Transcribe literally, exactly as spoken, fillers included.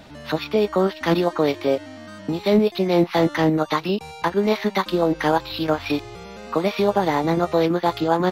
そして栄光光を超えて。にせんいちねんさんかんの旅、アグネス滝音河内博士。これ塩原アナのポエムが極まっ